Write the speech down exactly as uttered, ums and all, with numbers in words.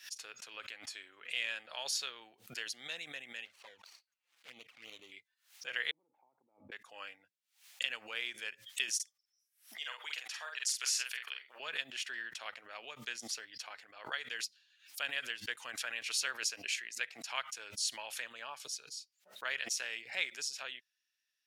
to, to look into. And also, there's many, many, many folks in the community that are able to talk about Bitcoin in a way that is, you know, we can target specifically what industry you're talking about, what business are you talking about, right? There's finan- there's Bitcoin financial service industries that can talk to small family offices, right? And say, hey, this is how you